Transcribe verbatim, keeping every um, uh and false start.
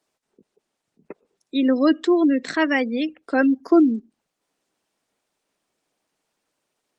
Il retourne travailler comme commis.